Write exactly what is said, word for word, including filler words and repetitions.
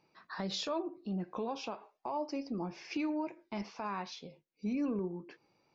Hy song yn 'e klasse altyd mei fjoer en faasje, hiel lûd.